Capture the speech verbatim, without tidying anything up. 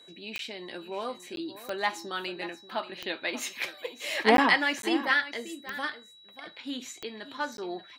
distribution of royalty for less money than a publisher, basically. and, yeah. and I see yeah. that as that piece in the puzzle